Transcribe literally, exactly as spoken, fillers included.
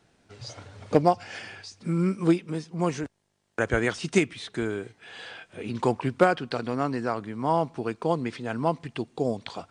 Comment? Oui, mais moi je la perversité, puisque euh, il ne conclut pas tout en donnant des arguments pour et contre, mais finalement plutôt contre.